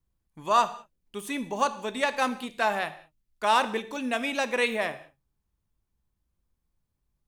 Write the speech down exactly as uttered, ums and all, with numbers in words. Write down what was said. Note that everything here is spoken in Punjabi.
ਵਾਹ! ਤੁਸੀਂ ਬਹੁਤ ਵਧੀਆ ਕੰਮ ਕੀਤਾ ਹੈ। ਕਾਰ ਬਿਲਕੁਲ ਨਵੀਂ ਲੱਗ ਰਹੀ ਹੈ।